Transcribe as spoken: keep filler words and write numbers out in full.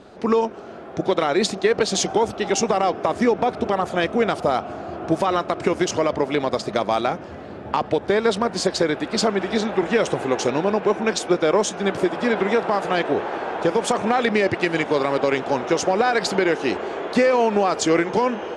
που κοντραρίστηκε, έπεσε, σηκώθηκε και σούταρ out. Τα δύο μπακ του Παναθηναϊκού είναι αυτά που βάλαν τα πιο δύσκολα προβλήματα στην Καβάλα. Αποτέλεσμα της εξαιρετικής αμυντικής λειτουργίας των φιλοξενούμενων που έχουν εξουδετερώσει την επιθετική λειτουργία του Παναθηναϊκού. Και εδώ ψάχνουν άλλη μια επικίνδυνη κόντρα με τον Ριγκόν. Και ο Σμολάρεκ στην περιοχή. Και ο Ονουάτσι. Ο Ριγκόν